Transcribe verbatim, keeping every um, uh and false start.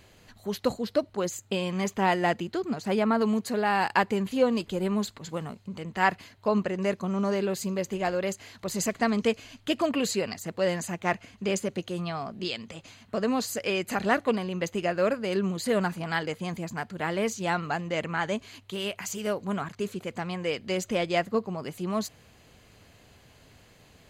justo, justo, pues en esta latitud. Nos ha llamado mucho la atención y queremos, pues bueno, intentar comprender con uno de los investigadores, pues exactamente qué conclusiones se pueden sacar de ese pequeño diente. Podemos eh, charlar con el investigador del Museo Nacional de Ciencias Naturales, Jan van der Made, que ha sido, bueno, artífice también de, de este hallazgo, como decimos.